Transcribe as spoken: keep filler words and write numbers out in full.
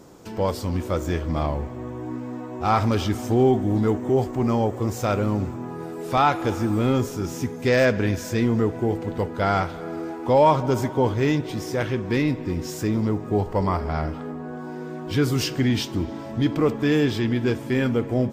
possam me fazer mal. Armas de fogo o meu corpo não alcançarão, facas e lanças se quebrem sem o meu corpo tocar, cordas e correntes se arrebentem sem o meu corpo amarrar. Jesus Cristo, me proteja e me defenda com o